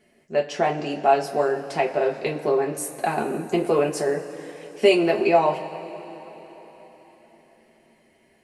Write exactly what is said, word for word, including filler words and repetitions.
the trendy buzzword type of influence um, influencer thing that we all